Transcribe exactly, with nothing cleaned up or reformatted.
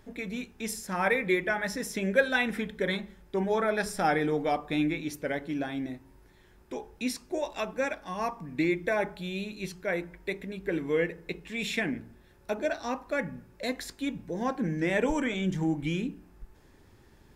कि जी इस सारे डेटा में से सिंगल लाइन फिट करें तो मोर और लेस सारे लोग आप कहेंगे इस तरह की लाइन है। तो इसको अगर आप डेटा की, इसका एक टेक्निकल वर्ड एट्रिशन, अगर आपका एक्स की बहुत नैरो रेंज होगी